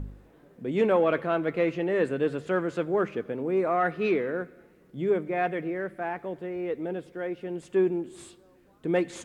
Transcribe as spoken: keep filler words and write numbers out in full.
But you know what a convocation is. It is a service of worship, and we are here. You have gathered here, faculty, administration, students, to make